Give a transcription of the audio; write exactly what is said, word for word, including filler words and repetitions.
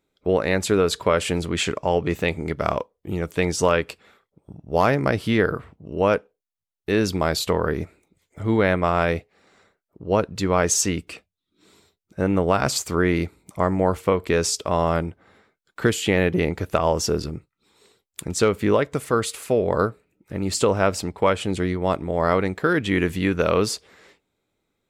will answer those questions we should all be thinking about. You know, things like, why am I here? What is my story? Who am I? What do I seek? And the last three are more focused on Christianity and Catholicism. And so if you like the first four and you still have some questions or you want more, I would encourage you to view those.